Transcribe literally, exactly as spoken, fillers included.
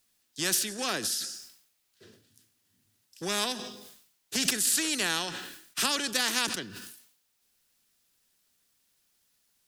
Yes, he was. Well, he can see now. How did that happen?